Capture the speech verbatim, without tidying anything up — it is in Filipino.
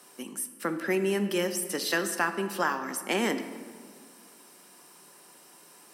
From premium gifts to show-stopping flowers and